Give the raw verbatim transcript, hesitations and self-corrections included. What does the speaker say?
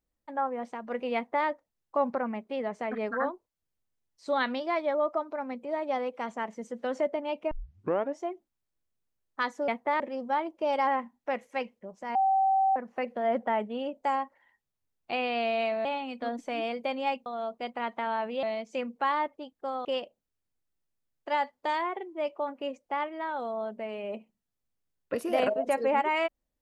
novio, o sea, porque ya está comprometida, o sea, Ajá. llegó, su amiga llegó comprometida ya de casarse, entonces tenía que verse a su ya está rival que era perfecto, o sea, perfecto, detallista, eh, bien, entonces Ujú. él tenía que, que trataba bien, eh, simpático, que tratar de conquistarla o de, Pues sí, de, de de fijar robarse. a él.